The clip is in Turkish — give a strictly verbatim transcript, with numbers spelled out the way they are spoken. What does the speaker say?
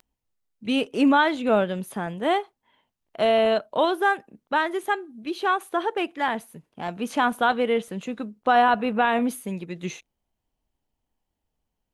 Bir imaj gördüm sende. Ee, o yüzden bence sen bir şans daha beklersin. Yani bir şans daha verirsin. Çünkü bayağı bir vermişsin gibi düşün.